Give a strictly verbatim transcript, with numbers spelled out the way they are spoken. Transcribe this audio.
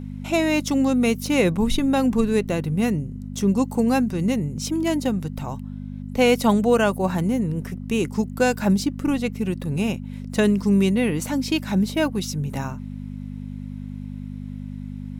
해외 중문 매체 보신망 보도에 따르면 중국 공안부는 십 년 전부터 대정보라고 하는 극비 국가 감시 프로젝트를 통해 전 국민을 상시 감시하고 있습니다.